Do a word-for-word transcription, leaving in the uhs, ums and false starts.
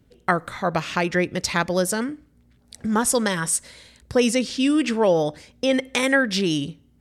our carbohydrate metabolism. Muscle mass plays a huge role in energy